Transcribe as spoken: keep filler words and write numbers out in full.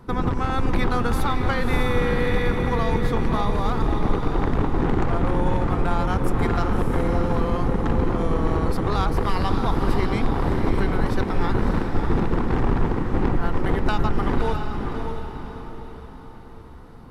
Teman-teman, kita udah sampai di Pulau Sumbawa. Baru mendarat sekitar pukul uh, sebelas malam waktu sini, waktu Indonesia Tengah. Dan kita akan menempuh